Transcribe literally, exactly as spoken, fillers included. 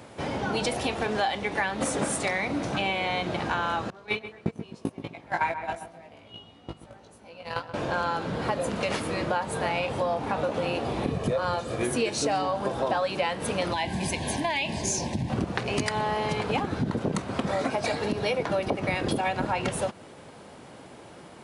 We just came from the underground cistern, and um, we're waiting for Christine. She's going to get her eyebrows threaded. So we're just hanging out. Um, had some good food last night. We'll probably um, see a show with belly dancing and live music tonight. And yeah, we'll catch up with you later going to the Grand Bazaar and the Hagia Sophia.